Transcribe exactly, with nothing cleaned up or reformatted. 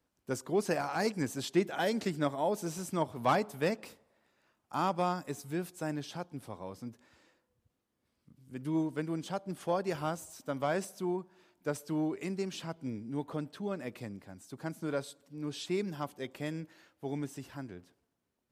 Das große Ereignis, es steht eigentlich noch aus, es ist noch weit weg, aber es wirft seine Schatten voraus. Und wenn du, wenn du einen Schatten vor dir hast, dann weißt du, dass du in dem Schatten nur Konturen erkennen kannst. Du kannst nur das nur schemenhaft erkennen, worum es sich handelt.